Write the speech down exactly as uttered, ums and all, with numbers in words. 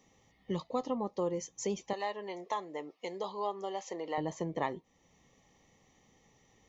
Los cuatro motores se instalaron en tándem en dos góndolas en el ala central.